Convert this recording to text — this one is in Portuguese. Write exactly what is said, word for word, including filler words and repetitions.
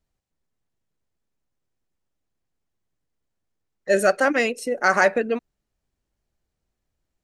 Exatamente. A hype é de